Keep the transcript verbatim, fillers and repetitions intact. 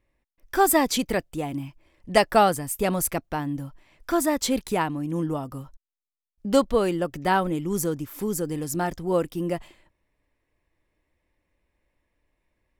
Cosa ci trattiene? Da cosa stiamo scappando? Cosa cerchiamo in un luogo? Dopo il lockdown e l'uso diffuso dello smart working,